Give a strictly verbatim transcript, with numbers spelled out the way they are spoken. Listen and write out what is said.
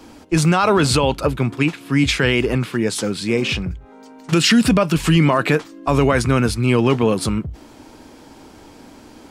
is not a result of complete free trade and free association. The truth about the free market, otherwise known as neoliberalism,